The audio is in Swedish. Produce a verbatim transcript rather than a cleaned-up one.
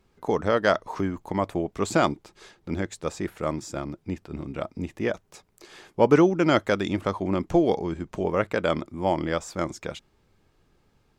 Rekordhöga sju komma två procent, den högsta siffran sedan nittonhundranittioett. Vad beror den ökade inflationen på och hur påverkar den vanliga svenskar?